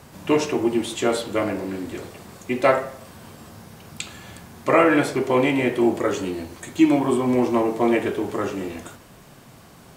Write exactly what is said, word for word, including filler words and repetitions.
то, что будем сейчас в данный момент делать. Итак, правильность выполнения этого упражнения. Каким образом можно выполнять это упражнение?